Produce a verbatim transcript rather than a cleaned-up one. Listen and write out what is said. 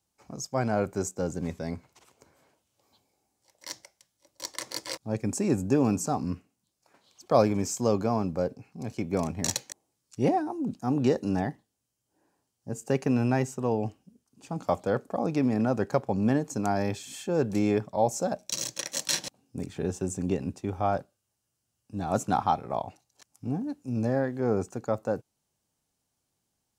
Let's find out if this does anything. I can see it's doing something. It's probably gonna be slow going, but I'm gonna keep going here. Yeah, I'm, I'm getting there. It's taking a nice little chunk off there. Probably give me another couple minutes and I should be all set. Make sure this isn't getting too hot. No, it's not hot at all. And there it goes, took off that.